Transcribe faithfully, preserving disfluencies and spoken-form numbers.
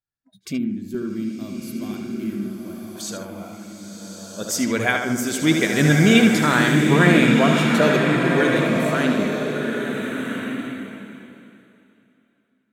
team deserving of a spot in the playoffs. So uh, let's see what happens this weekend. In the meantime, Brain, why don't you tell the people where they can find you?